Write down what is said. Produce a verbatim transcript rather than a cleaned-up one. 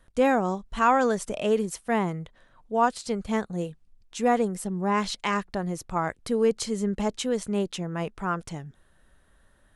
Daryl, powerless to aid his friend, watched intently, dreading some rash act on his part to which his impetuous nature might prompt him.